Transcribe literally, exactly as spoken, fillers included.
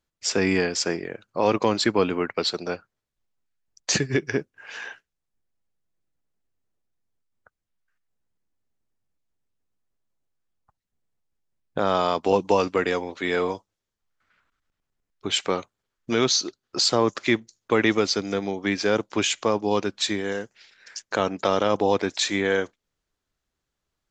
सही है सही है। और कौन सी बॉलीवुड पसंद है? हाँ, बहुत बहुत बढ़िया मूवी है वो। पुष्पा। मेरे को साउथ की बड़ी पसंद है मूवीज यार। पुष्पा बहुत अच्छी है। कांतारा बहुत अच्छी है।